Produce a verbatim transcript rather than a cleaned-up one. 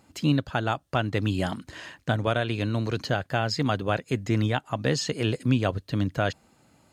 bħala pandemija. Dan wara li n-numru ta' każi madwar id-dinja qabeż il-mija u tmintax